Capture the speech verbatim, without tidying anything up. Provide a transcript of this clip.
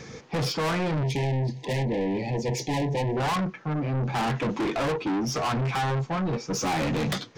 Historian James Davey has explored the long-term impact of the Okies on California society.